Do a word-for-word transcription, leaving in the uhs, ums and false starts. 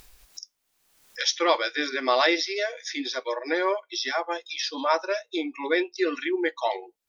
Es troba des de Malàisia fins a Borneo, Java i Sumatra, incloent-hi el riu Mekong.